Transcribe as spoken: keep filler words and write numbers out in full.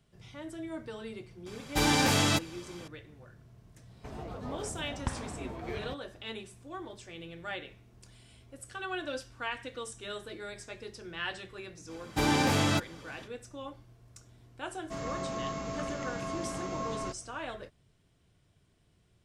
Depends on your ability to communicate effectively using the written word. But most scientists receive little, if any, formal training in writing. It's kind of one of those practical skills that you're expected to magically absorb in graduate school. That's unfortunate because there are a few simple rules of style that